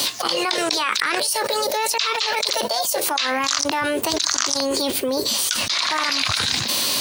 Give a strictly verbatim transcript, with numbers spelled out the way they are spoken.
And, um, yeah, I'm just hoping you guys are having a really good day so far, and, um, thank you for being here for me. Um,